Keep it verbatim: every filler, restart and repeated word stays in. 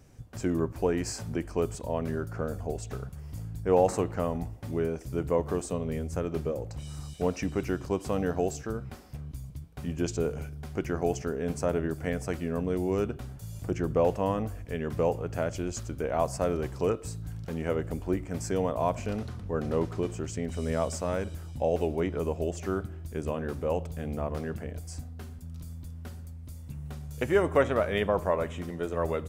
to replace the clips on your current holster. It will also come with the Velcro sewn on the inside of the belt. Once you put your clips on your holster, you just uh, put your holster inside of your pants like you normally would, put your belt on, and your belt attaches to the outside of the clips, and you have a complete concealment option where no clips are seen from the outside. All the weight of the holster is on your belt and not on your pants. If you have a question about any of our products, you can visit our website.